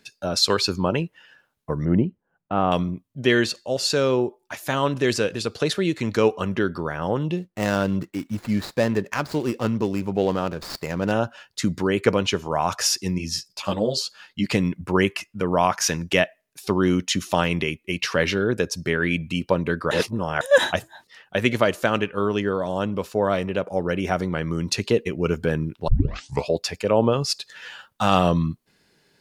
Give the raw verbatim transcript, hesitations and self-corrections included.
uh, source of money, or Moonie. Um, there's also, I found there's a there's a place where you can go underground, and if you spend an absolutely unbelievable amount of stamina to break a bunch of rocks in these tunnels, you can break the rocks and get through to find a, a treasure that's buried deep underground. I, I think if I'd found it earlier on, before I ended up already having my moon ticket, it would have been like the whole ticket almost. Um,